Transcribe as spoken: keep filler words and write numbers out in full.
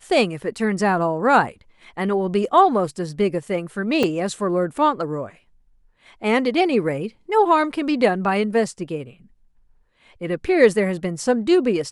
thing if it turns out all right, and it will be almost as big a thing for me as for Lord Fauntleroy. And at any rate, no harm can be done by investigating. It appears there has been some dubious